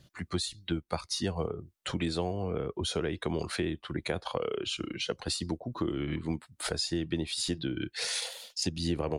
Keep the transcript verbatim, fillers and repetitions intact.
plus possible de partir euh, tous les ans euh, au soleil comme on le fait tous les quatre. Euh, je, j'apprécie beaucoup que vous me fassiez bénéficier de ces billets vraiment